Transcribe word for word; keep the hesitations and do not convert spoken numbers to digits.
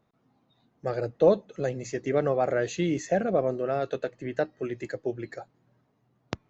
Malgrat tot, la iniciativa no va reeixir i Serra va abandonar tota activitat política pública.